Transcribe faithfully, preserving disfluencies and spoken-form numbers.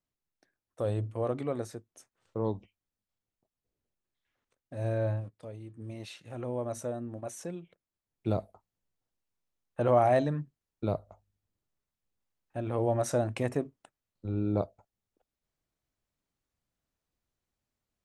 طيب هو راجل ولا ست؟ راجل. آه طيب ماشي، هل هو مثلا ممثل؟ لا. هل هو عالم؟ لا. هل هو مثلا كاتب؟ لا.